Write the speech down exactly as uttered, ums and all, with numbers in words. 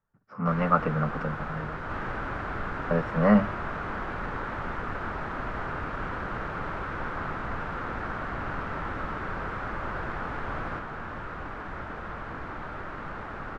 そんなネガティブなことに考える。そうですね。